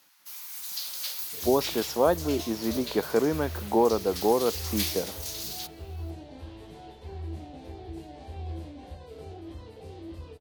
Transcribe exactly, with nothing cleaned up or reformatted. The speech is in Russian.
После свадьбы из великих рынок города город Питер.